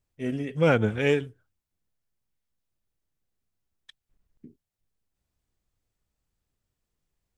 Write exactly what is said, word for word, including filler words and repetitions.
Ele, mano, ele,